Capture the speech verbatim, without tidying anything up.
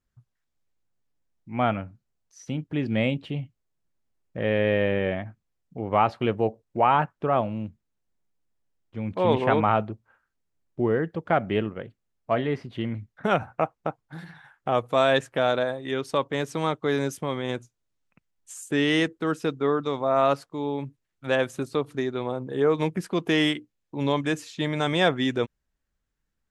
Mano, simplesmente é, o Vasco levou quatro a um de um Ô, time louco. chamado Puerto Cabelo, velho. Olha esse time. Rapaz, cara, eu só penso uma coisa nesse momento. Ser torcedor do Vasco deve ser sofrido, mano. Eu nunca escutei o nome desse time na minha vida.